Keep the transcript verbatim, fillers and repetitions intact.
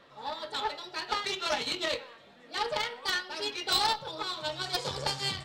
哦，就係咁簡單。邊個嚟演繹？有請鄧傑朵同學為我哋送上嘅。